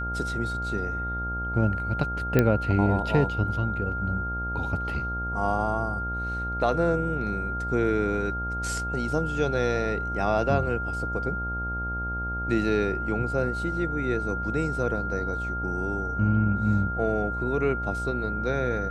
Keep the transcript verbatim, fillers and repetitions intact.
진짜 재밌었지. 그러니까 딱 그때가 제일 어, 어. 최전성기였는 것 같아. 아, 나는 그 한 이, 삼 주 전에 응. 야당을 봤었거든? 근데 이제 용산 씨지비에서 무대 인사를 한다 해가지고 음, 음, 어 그거를 봤었는데